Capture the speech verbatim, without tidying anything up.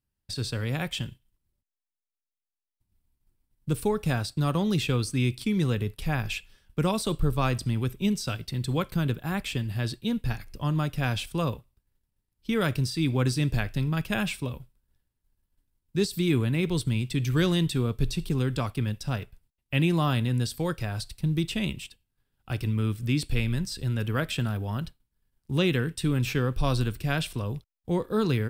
necessary action. The forecast not only shows the accumulated cash, but also provides me with insight into what kind of action has impact on my cash flow. Here I can see what is impacting my cash flow. This view enables me to drill into a particular document type. Any line in this forecast can be changed. I can move these payments in the direction I want, later to ensure a positive cash flow, or earlier